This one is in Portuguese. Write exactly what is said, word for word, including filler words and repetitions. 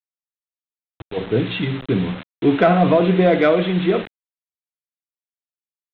Importantíssimo. O Carnaval de B H hoje em dia